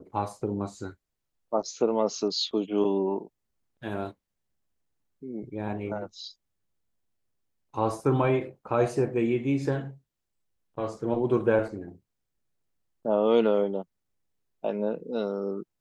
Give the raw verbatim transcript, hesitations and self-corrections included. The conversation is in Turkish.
Pastırması. Pastırması, sucuğu. Evet. Hmm, Yani evet. pastırmayı Kayseri'de yediysen pastırma budur dersin yani. Ya öyle öyle. Yani